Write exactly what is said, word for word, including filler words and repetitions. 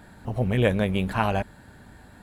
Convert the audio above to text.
เพราะผมไม่เหลือเงินกินข้าวแล้ว